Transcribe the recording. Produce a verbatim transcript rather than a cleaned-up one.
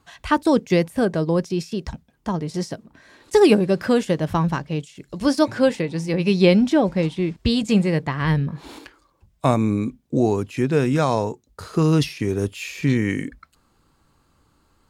他做决策的逻辑系统到底是什么？这个有一个科学的方法可以去，不是说科学，就是有一个研究可以去逼近这个答案吗？嗯，我觉得要科学的去